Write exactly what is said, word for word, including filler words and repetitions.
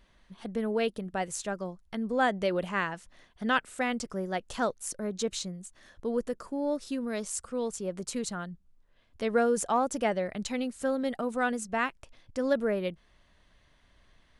had been awakened by the struggle, and blood they would have, and not frantically like Celts or Egyptians, but with the cool, humorous cruelty of the Teuton. They rose all together, and turning Philemon over on his back, deliberated.